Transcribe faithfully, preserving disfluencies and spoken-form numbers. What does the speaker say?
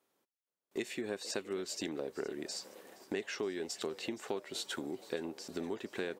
If you have several Steam libraries, make sure you install Team Fortress two and the multiplayer